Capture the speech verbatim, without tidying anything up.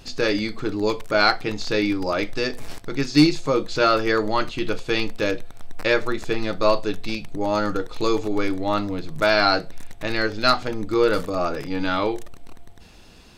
that you could look back and say you liked it, because these folks out here want you to think that everything about the Deke one or the Cloverway one was bad, and there's nothing good about it, you know?